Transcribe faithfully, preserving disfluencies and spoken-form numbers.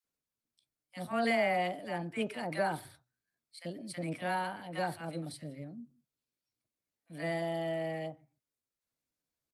יכול להנפיק אג"ח, שנקרא אג"ח אבי מחשבים,